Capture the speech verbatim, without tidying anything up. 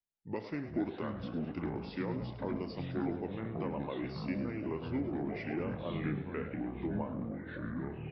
Va fer importants contribucions al desenvolupament de la medicina i la zoologia en l'Imperi Otomà.